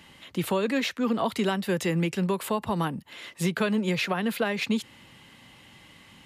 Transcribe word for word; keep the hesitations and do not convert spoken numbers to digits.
Die Folge spüren auch die Landwirte in Mecklenburg-Vorpommern. Sie können ihr Schweinefleisch nicht